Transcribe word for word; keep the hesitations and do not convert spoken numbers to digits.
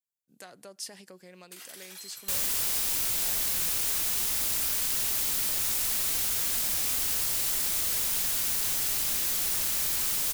da- dat zeg ik ook helemaal niet. Alleen het is gewoon...